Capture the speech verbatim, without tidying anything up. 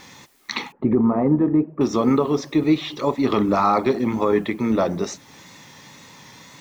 Die Gemeinde legt besonderes Gewicht auf ihre Lage im heutigen Landesteil